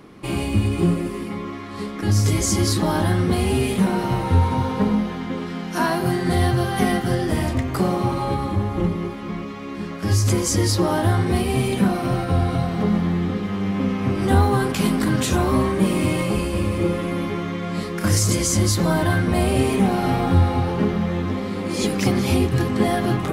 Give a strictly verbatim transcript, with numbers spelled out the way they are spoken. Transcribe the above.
Cause this is what I'm made of. I will never ever let go. Cause this is what I'm made of. No one can control me. Cause this is what I'm made of. You can hate but never break.